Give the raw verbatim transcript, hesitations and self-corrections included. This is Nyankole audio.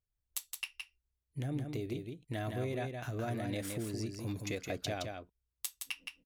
Namutebi nahwera abaana n'efuuzi omu kicweka kyabo.